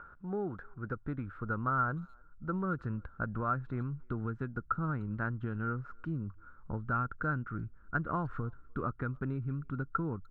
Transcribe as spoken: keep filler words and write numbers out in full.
Moved with a pity for the man, the merchant advised him to visit the kind and generous king of that country, and offered to accompany him to the court.